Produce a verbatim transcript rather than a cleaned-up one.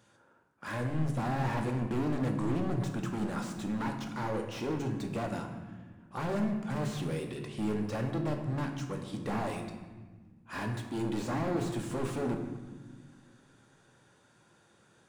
And there having been an agreement between us to match our children together, I am persuaded he intended that match when he died, and being desirous to fulfill the